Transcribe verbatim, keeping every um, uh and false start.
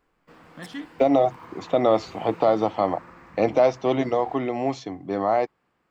ماشي. استنى بس استنى بس في حتة عايز افهمها. يعني انت عايز تقولي ان هو كل موسم بيبقى معاه